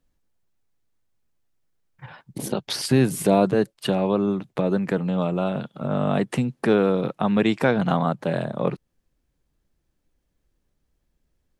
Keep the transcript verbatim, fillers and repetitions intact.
सबसे ज्यादा चावल उत्पादन करने वाला, आई थिंक अमेरिका का नाम आता है। और